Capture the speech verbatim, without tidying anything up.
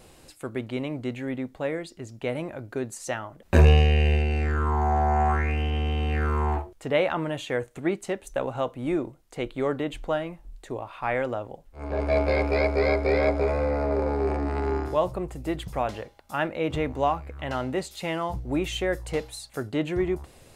for beginning didgeridoo players is getting a good sound. Today I'm going to share three tips that will help you take your didge playing to a higher level. Welcome to Didge Project. I'm A J Block, and on this channel we share tips for didgeridoo